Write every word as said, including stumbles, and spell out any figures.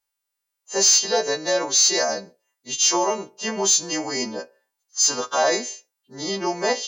Tasekla d annar wessiɛen, yeččuren d timussniwin d tedqayt n yinumak